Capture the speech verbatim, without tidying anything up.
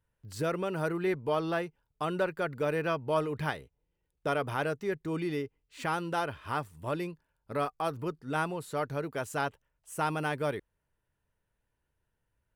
जर्मनहरूले बललाई अन्डरकट गरेर बल उठाए, तर भारतीय टोलीले शानदार हाफ भलिङ्ग र अद्भुत लामो सटहरूका साथ सामना गऱ्यो।